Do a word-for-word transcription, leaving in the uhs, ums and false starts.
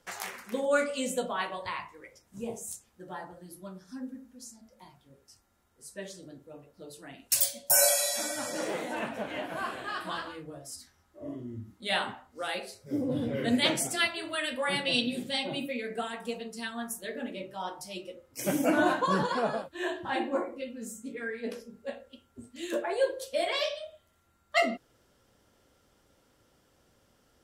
Lord, is the Bible accurate? Yes, the Bible is one hundred percent accurate, especially when thrown at close range. Kanye West. Yeah, right? The next time you win a Grammy and you thank me for your God-given talents, they're going to get God taken. I work in mysterious ways. Are you kidding?